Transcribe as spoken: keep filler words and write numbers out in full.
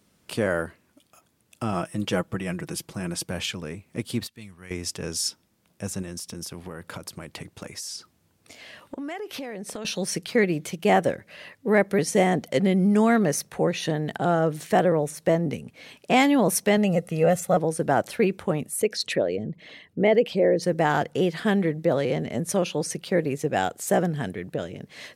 care uh, in jeopardy under this plan especially. It keeps being raised as as an instance of where cuts might take place. Well, Medicare and Social Security together represent an enormous portion of federal spending. Annual spending at the U S level is about three point six trillion dollars. Medicare is about eight hundred billion dollars, and Social Security is about seven hundred billion dollars.